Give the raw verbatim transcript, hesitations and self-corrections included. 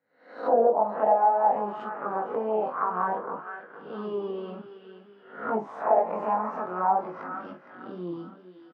Solo comprar el chocolate amargo y pues para que sea más saludable también. Y